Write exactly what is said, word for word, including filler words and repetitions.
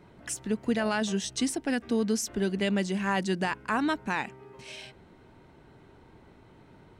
Procura lá Justiça para Todos, programa de rádio da Amapar.